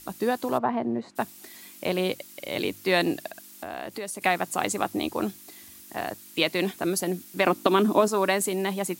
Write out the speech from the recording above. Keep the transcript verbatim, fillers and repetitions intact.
työtulovähennystä. Eli, eli työn, työssä käyvät saisivat niin kuin, tietyn tämmöisen verottoman osuuden sinne, ja sit